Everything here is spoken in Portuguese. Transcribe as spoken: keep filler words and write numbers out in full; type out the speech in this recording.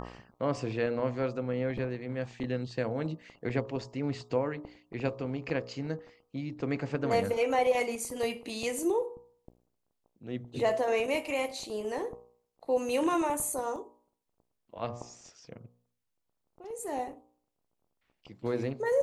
Nossa, já é nove horas da manhã, eu já levei minha filha não sei aonde, eu já postei um story, eu já tomei creatina e tomei café da manhã. Levei Maria Alice no hipismo, No já hipismo. tomei minha creatina, comi uma maçã. Nossa senhora, Pois é. que coisa, hein?